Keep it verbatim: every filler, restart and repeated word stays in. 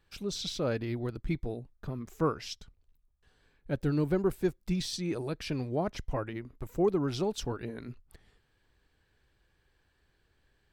society where the people come first. At their November fifth D C election watch party, before the results were in,